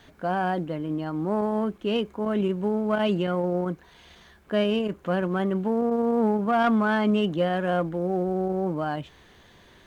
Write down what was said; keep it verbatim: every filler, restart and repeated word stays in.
kad dar nemokė, kol buvo jaun. Kaip per man buvo, man gera buvo.